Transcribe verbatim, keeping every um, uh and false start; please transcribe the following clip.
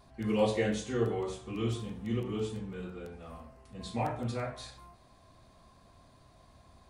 Vi vil også gerne styre vores belysning, julebelysning med en, uh, en smart kontakt.